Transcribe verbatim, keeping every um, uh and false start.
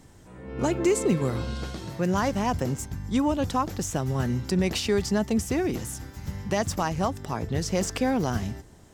Like Disney World. When life happens, you want to talk to someone to make sure it's nothing serious. That's why Health Partners has Caroline,